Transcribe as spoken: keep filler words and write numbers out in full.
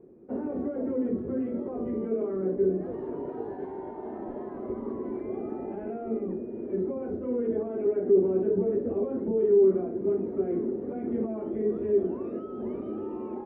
Last record is pretty fucking good, I reckon. And um, it's got a story behind the record, but I just wanted to, I won't bore you all with that, I just wanted to say thank you, Mark Kitchen.